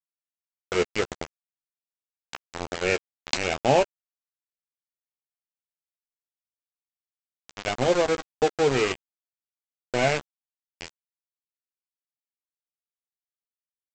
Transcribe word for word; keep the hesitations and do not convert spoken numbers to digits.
El amor. El amor va a haber un poco de